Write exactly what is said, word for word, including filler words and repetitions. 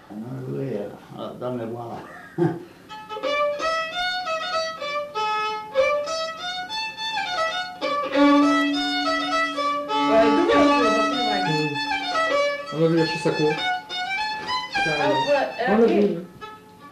Muy bien, dame guava. Olha, deixa essa cor. Olha,